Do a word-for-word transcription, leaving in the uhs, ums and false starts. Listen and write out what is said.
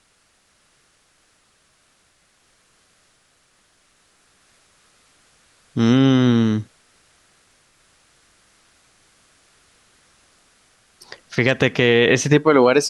Mm, Fíjate que ese tipo de lugares